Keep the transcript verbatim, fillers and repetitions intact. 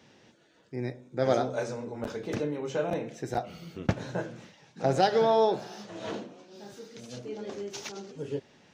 הנה, בבלה. אז הוא מחכה גם ירושלים. c'est ça. חזק וברוך.